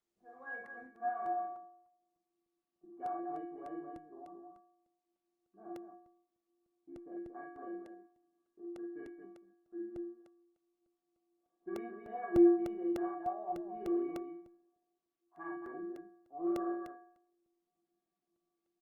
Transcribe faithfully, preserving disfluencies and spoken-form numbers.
Did God take away when you were born? No. He said that grace is sufficient for you. So even there we see that not all healing happened on earth.